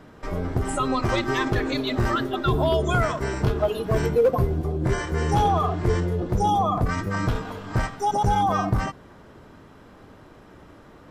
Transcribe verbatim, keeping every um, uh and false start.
Someone went after him in front of the whole world. What are you going to do about it? War! War! War!